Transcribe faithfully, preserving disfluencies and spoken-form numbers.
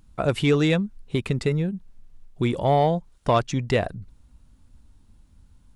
of helium," he continued. "We all thought you dead."